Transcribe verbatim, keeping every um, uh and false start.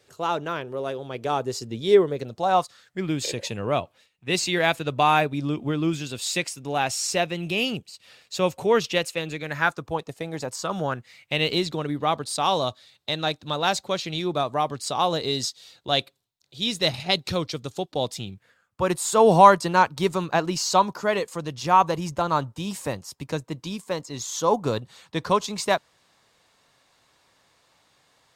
cloud nine. We're like, oh, my God, this is the year. We're making the playoffs. We lose six in a row. This year after the bye, we lo- we're losers of six of the last seven games. So, of course, Jets fans are going to have to point the fingers at someone, and it is going to be Robert Saleh. And, like, my last question to you about Robert Saleh is, like, he's the head coach of the football team. But it's so hard to not give him at least some credit for the job that he's done on defense because the defense is so good. The coaching staff